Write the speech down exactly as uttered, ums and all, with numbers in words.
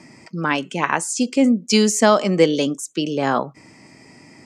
my guests, you can do so in the links below.